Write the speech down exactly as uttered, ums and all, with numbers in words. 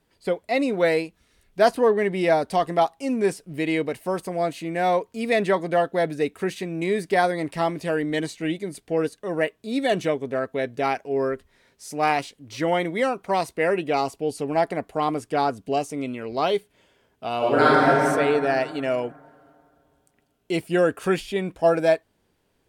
So anyway, that's what we're going to be uh, talking about in this video. But first, I want you to know, Evangelical Dark Web is a Christian news gathering and commentary ministry. You can support us over at evangelical dark web dot org slash join. We aren't prosperity gospel, so we're not going to promise God's blessing in your life. Uh, we're not going to say that, you know, if you're a Christian, part of that